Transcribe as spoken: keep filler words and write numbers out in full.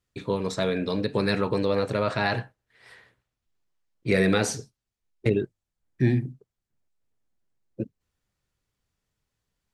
hijo, no saben dónde ponerlo cuando van a trabajar. Y además, el, mm,